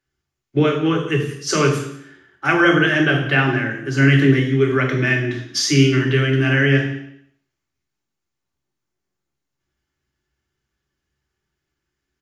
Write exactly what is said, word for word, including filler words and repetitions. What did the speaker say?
What what if so if I were ever to end up down there, is there anything that you would recommend seeing or doing in that area?